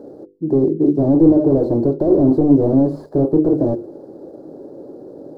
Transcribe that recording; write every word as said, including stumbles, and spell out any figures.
de, digamos, de la población total, once millones creo que pertenecen